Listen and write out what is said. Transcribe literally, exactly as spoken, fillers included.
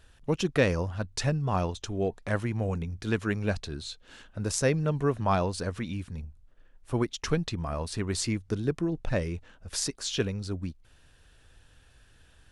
Roger Gale had ten miles to walk every morning delivering letters, and the same number of miles every evening, for which twenty miles he received the liberal pay of six shillings a week.